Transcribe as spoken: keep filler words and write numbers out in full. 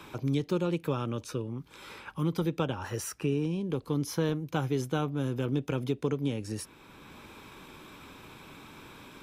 A mě to dali k Vánocům. Ono to vypadá hezky, dokonce ta hvězda velmi pravděpodobně existuje.